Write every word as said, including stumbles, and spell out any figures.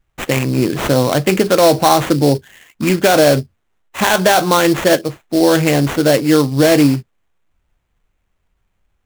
staying you. So I think if at all possible, you've got to have that mindset beforehand so that you're ready